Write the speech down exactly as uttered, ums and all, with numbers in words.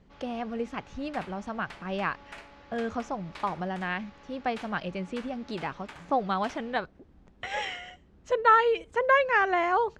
แกบริษัทที่แบบเราสมัครไปอ่ะเออเขาส่งตอบมาแล้วนะที่ไปสมัครเอเจนซี่ที่อังกฤษอ่ะเขาส่งมาว่าฉันแบบฉันได้ฉันได้งานแล้ว